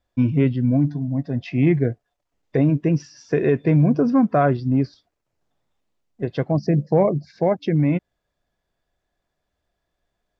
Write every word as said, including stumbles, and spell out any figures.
em rede muito, muito antiga, tem, tem, tem muitas vantagens nisso. Eu te aconselho for, fortemente.